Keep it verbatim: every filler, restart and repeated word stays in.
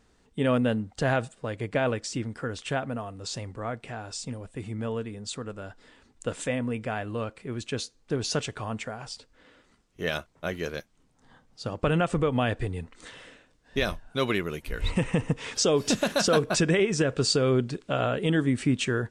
You know, and then to have like a guy like Steven Curtis Chapman on the same broadcast, you know, with the humility and sort of the, the Family Guy look, it was just, there was such a contrast. Yeah, I get it. So, but enough about my opinion. Yeah, nobody really cares. so, t- so today's episode, uh, interview feature,